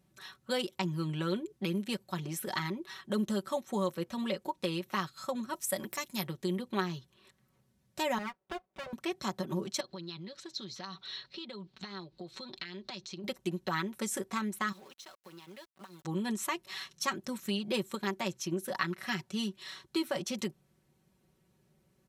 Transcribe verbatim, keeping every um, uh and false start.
gây ảnh hưởng lớn đến việc quản lý dự án, đồng thời không phù hợp với thông lệ quốc tế và không hấp dẫn các nhà đầu tư nước ngoài. Theo đó, các cam kết thỏa thuận hỗ trợ của nhà nước rất rủi ro khi đầu vào của phương án tài chính được tính toán với sự tham gia hỗ trợ của nhà nước bằng vốn ngân sách, trạm thu phí để phương án tài chính dự án khả thi. Tuy vậy, trên thực